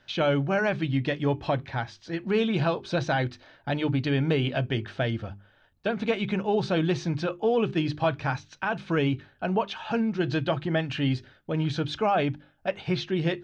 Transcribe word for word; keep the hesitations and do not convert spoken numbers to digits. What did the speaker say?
show wherever you get your podcasts. It really helps us out and you'll be doing me a big favour. Don't forget you can also listen to all of these podcasts ad-free and watch hundreds of documentaries when you subscribe at history hit